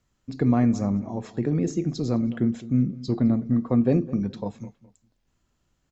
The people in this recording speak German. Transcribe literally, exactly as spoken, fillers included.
und gemeinsam auf regelmäßigen Zusammenkünften, sogenannten Konventen, getroffen.